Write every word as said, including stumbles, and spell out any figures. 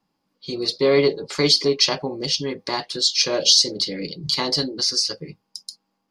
He was buried at the Priestley Chapel Missionary Baptist Church Cemetery in Canton, Mississippi.